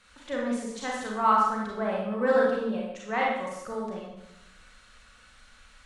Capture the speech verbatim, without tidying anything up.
After Missus Chester Ross went away, Marilla gave me a dreadful scolding.